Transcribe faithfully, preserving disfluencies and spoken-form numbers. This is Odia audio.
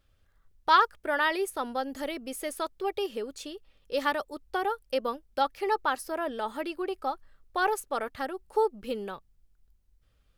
ପାକ୍ ପ୍ରଣାଳୀ ସମ୍ବନ୍ଧରେ ବିଶେଷତ୍ୱଟି ହେଉଛି, ଏହାର ଉତ୍ତର ଏବଂ ଦକ୍ଷିଣ ପାର୍ଶ୍ୱର ଲହଡ଼ିଗୁଡ଼ିକ ପରସ୍ପରଠାରୁ ଖୁବ୍ ଭିନ୍ନ ।